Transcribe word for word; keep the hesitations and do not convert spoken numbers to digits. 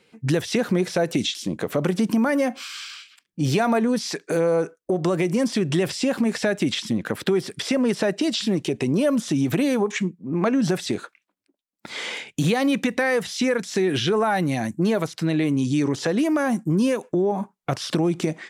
для всех моих соотечественников. Обратите внимание, я молюсь э, о благоденствии для всех моих соотечественников. То есть все мои соотечественники – это немцы, евреи, в общем, молюсь за всех. Я не питаю в сердце желания ни о восстановлении Иерусалима, ни о отстройке